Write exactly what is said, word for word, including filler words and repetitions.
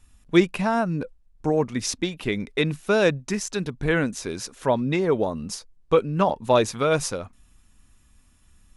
We can, broadly speaking, infer distant appearances from near ones, but not vice versa.